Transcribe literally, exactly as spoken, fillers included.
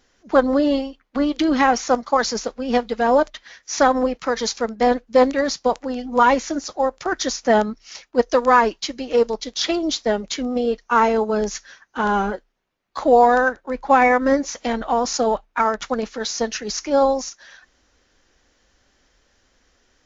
when we we do have some courses that we have developed. Some we purchase from vendors, but we license or purchase them with the right to be able to change them to meet Iowa's uh, core requirements and also our twenty-first century skills.